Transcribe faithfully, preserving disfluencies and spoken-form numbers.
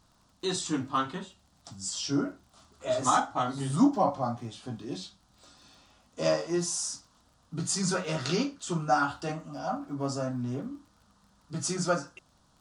Ist schön punkig. Ist schön. Er ich mag Punk. Super punkig, finde ich. Er ist, beziehungsweise er regt zum Nachdenken an über sein Leben. Beziehungsweise